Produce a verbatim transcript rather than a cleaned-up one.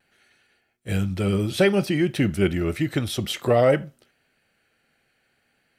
And uh, same with the YouTube video. If you can subscribe,